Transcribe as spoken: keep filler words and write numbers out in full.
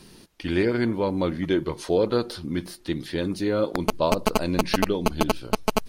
Die Lehrerin war mal wieder überfordert mit dem Fernseher und bat einen Schüler um Hilfe.